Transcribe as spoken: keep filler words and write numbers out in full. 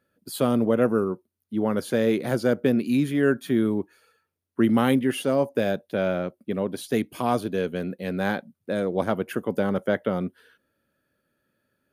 son, whatever you want to say. Has that been easier to remind yourself that, uh, you know, to stay positive and, and that, that will have a trickle down effect on